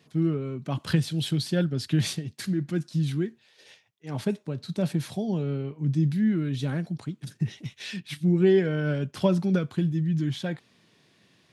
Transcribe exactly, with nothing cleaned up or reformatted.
peu euh, par pression sociale parce que j'avais tous mes potes qui y jouaient. Et en fait, pour être tout à fait franc, euh, au début, euh, j'ai rien compris. Je mourais euh, trois secondes après le début de chaque